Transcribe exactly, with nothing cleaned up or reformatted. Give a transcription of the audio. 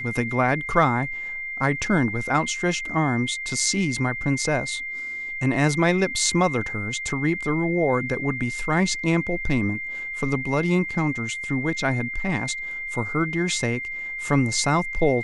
With a glad cry, I turned with outstretched arms to seize my princess, and as my lips smothered hers to reap the reward that would be thrice ample payment for the bloody encounters through which I had passed for her dear sake from the South Pole